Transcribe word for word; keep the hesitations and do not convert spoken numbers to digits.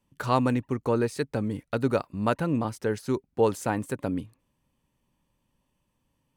ꯈꯥ ꯃꯅꯤꯄꯨꯔ ꯀꯣꯂꯦꯖꯇ ꯇꯝꯃꯤ ꯑꯗꯨꯒ ꯃꯊꯪ ꯃꯥꯁꯇꯔꯁꯨ ꯄꯣꯜ ꯁꯥꯏꯟꯁꯇ ꯇꯝꯃꯤ꯫